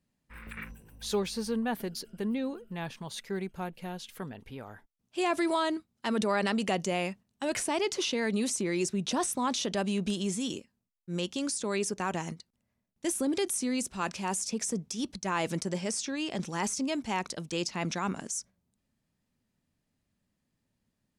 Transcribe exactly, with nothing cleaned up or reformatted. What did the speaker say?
Sources and Methods, the new national security podcast from N P R. Hey everyone, I'm Adora Namigadde. I'm excited to share a new series we just launched at W B E Z, Making Stories Without End. This limited series podcast takes a deep dive into the history and lasting impact of daytime dramas.